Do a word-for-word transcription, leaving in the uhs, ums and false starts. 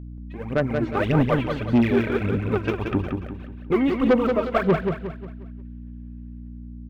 Я не бачу собі на це потугу. Мені сподобалося насправді